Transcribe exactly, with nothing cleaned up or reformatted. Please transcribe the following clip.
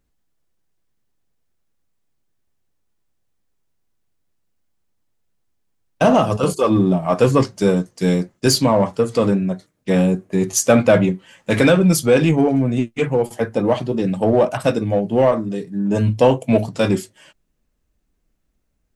لا لا، هتفضل هتفضل ت- ت- تسمع، وهتفضل انك ت- تستمتع بيه. لكن انا بالنسبه لي هو منير هو في حته لوحده، لان هو اخذ الموضوع ل- لنطاق مختلف.